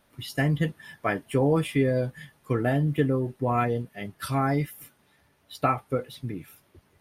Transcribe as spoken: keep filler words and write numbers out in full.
presented by Joshua Colangelo Bryan and Clive Stafford Smith.